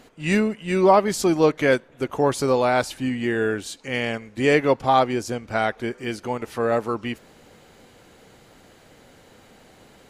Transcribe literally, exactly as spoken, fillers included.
You you obviously look at the course of the last few years, and Diego Pavia's impact is going to forever be